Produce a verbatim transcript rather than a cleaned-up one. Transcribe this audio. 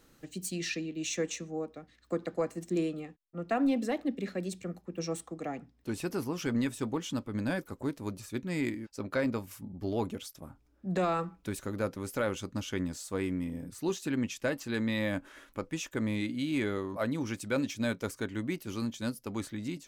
фетиши или еще чего-то, какое-то такое ответвление. Но там не обязательно переходить прям какую-то жесткую грань. То есть это, слушай, мне все больше напоминает какой-то вот действительно some kind of блогерство. Да. То есть, когда ты выстраиваешь отношения со своими слушателями, читателями, подписчиками, и они уже тебя начинают, так сказать, любить, уже начинают за тобой следить.